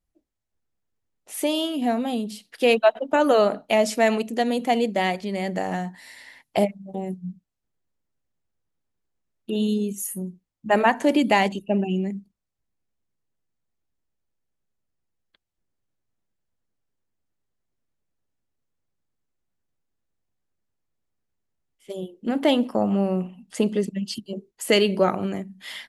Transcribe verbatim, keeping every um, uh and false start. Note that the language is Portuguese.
Sim, realmente. Porque, igual você falou, eu acho que vai muito da mentalidade, né? Da, é, isso. Da maturidade também, né? Sim. Não tem como simplesmente ser igual, né?